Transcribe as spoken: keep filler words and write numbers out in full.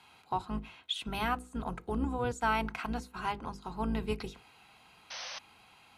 gesprochen, Schmerzen und Unwohlsein kann das Verhalten unserer Hunde wirklich